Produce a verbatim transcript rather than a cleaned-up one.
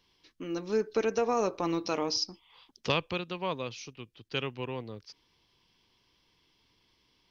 Ви передавали пану Тарасу? Та передавала, що тут тероборона.